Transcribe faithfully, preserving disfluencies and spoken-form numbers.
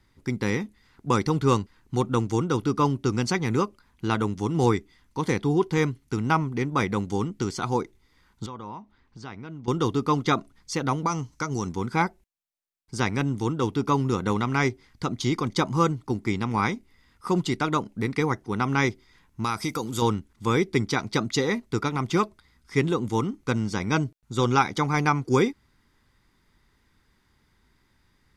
kinh tế, bởi thông thường một đồng vốn đầu tư công từ ngân sách nhà nước là đồng vốn mồi, có thể thu hút thêm từ năm đến bảy đồng vốn từ xã hội. Do đó, giải ngân vốn đầu tư công chậm sẽ đóng băng các nguồn vốn khác. Giải ngân vốn đầu tư công nửa đầu năm nay thậm chí còn chậm hơn cùng kỳ năm ngoái, không chỉ tác động đến kế hoạch của năm nay, mà khi cộng dồn với tình trạng chậm trễ từ các năm trước, khiến lượng vốn cần giải ngân dồn lại trong hai năm cuối.